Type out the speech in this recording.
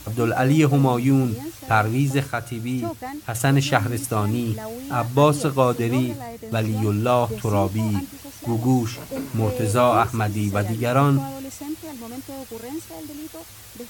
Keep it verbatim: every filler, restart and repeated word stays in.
عبدالعلی همایون، پرویز خطیبی، حسن شهرستانی، عباس قادری، ولی الله ترابی، گوگوش، مرتضی احمدی و دیگران